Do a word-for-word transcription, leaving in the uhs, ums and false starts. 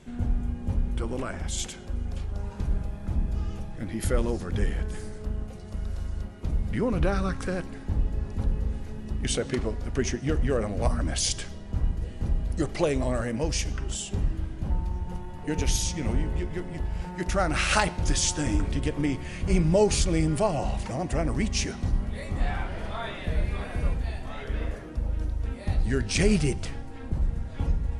till the last. And he fell over dead. Do you want to die like that? You say, people, the preacher, you're, you're an alarmist. You're playing on our emotions. You're just, you know, you, you, you, you're trying to hype this thing to get me emotionally involved. No, I'm trying to reach you. You're jaded.